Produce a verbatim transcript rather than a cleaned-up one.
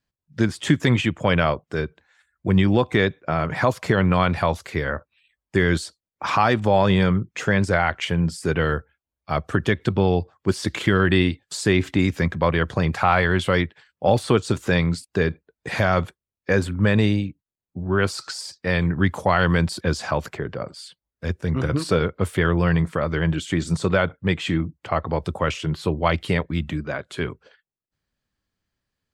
there's two things you point out, that when you look at uh, healthcare and non-healthcare, there's high volume transactions that are uh, predictable with security, safety. Think about airplane tires, right? All sorts of things that have as many risks and requirements as healthcare does. I think mm-hmm. that's a, a fair learning for other industries. And so that makes you talk about the question, so why can't we do that too?